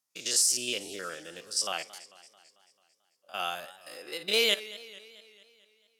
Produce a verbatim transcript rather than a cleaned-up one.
You just see and hear him, and it was like, uh, it made it